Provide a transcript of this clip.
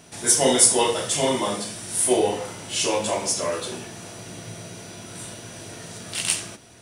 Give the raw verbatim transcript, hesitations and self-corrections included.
This poem is called Atonement for Sean Thomas Doherty.